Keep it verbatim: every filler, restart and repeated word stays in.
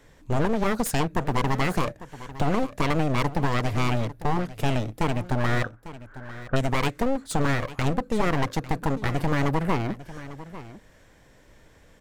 முழுமையாக செயல்பட்டு வருவதாக துணை தலைமை மருத்துவ அதிகாரி பால் கெலி தெரிவித்துள்ளார். இதுவரைக்கும் சுமார் ஐம்பத்தி ஆறு லட்சத்துக்கும் அதிகமானவர்கள்